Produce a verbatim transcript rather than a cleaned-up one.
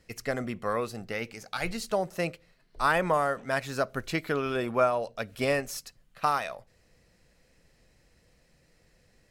it's going to be Burrows and Dake is I just don't think Aymar matches up particularly well against Kyle.